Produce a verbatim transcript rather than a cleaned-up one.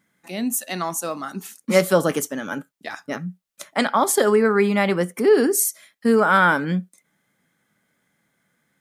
seconds and also a month. It feels like it's been a month. Yeah. Yeah. And also we were reunited with Goose, who um